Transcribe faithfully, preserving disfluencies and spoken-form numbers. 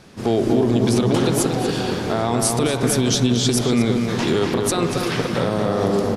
По уровню безработицы он составляет на сегодняшний день шесть целых пять десятых процента.